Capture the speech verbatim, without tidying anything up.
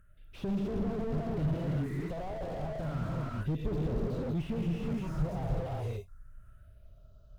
हे पुस्तक विशेष महत्त्व आहे.